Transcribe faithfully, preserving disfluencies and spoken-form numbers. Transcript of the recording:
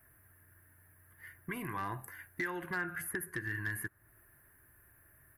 Meanwhile, the old man persisted in his